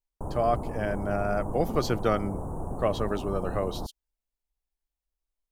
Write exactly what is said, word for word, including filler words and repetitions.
talk, and uh, both of us have done crossovers with other hosts.